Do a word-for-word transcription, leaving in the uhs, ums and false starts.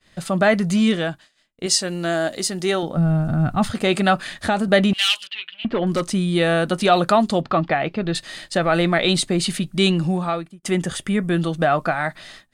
Van beide dieren is een, uh, is een deel uh, afgekeken. Nou gaat het bij die naald natuurlijk niet om dat die, uh, dat die alle kanten op kan kijken. Dus ze hebben alleen maar één specifiek ding. Hoe hou ik die twintig spierbundels bij elkaar?